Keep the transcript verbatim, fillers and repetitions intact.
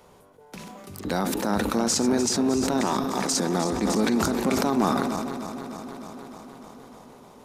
Daftar klasemen sementara, Arsenal di peringkat pertama.